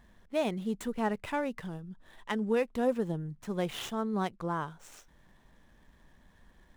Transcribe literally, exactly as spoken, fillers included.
Then he took out a currycomb and worked over them till they shone like glass.